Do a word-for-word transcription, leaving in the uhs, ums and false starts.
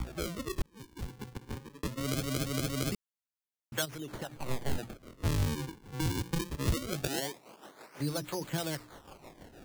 Doesn't accept the hold. The electoral counter